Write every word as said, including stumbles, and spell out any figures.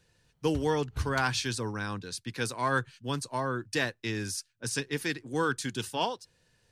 the world crashes around us because our once our debt is, if it were to default,